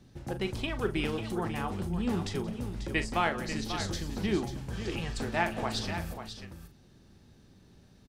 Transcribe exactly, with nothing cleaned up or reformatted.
but they can't reveal if you are now immune to it. This virus is just too new to answer that question.